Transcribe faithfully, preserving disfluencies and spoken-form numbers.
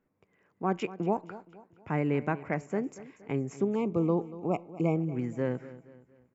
Wajek Walk Paya Lebar Crescent and Sungei Buloh Wetland Reserve